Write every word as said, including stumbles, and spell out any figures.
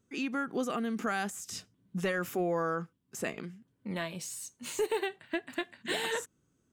Ebert was unimpressed. Therefore, same. Nice. Yes.